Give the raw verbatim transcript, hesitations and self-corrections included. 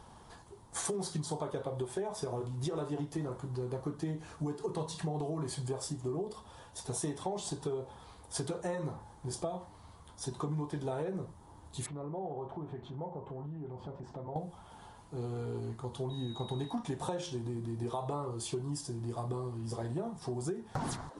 font ce qu'ils ne sont pas capables de faire, c'est-à-dire dire la vérité d'un, d'un côté ou être authentiquement drôle et subversif de l'autre. C'est assez étrange, cette, cette haine, n'est-ce pas, cette communauté de la haine, qui finalement on retrouve effectivement quand on lit l'Ancien Testament, euh, quand, on lit, quand on écoute les prêches des, des, des rabbins sionistes et des rabbins israéliens, il faut oser.